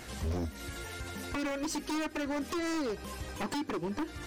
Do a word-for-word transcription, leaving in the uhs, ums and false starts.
Pero ni siquiera pregunté. Ok, pregunta.